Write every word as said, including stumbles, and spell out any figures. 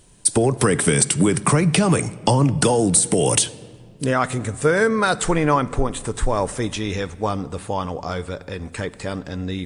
Sport Breakfast with Craig Cumming on Gold Sport. Now I can confirm uh, twenty-nine points to twelve. Fiji have won the final over in Cape Town in the